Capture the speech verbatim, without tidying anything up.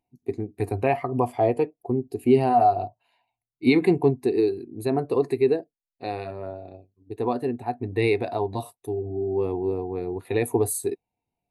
بت بتنتهي حقبة في حياتك كنت فيها يمكن كنت آآ زي ما أنت قُلت كده آآ بتبقى وقت الامتحانات متضايق بقى وضغط و و و وخلافه، بس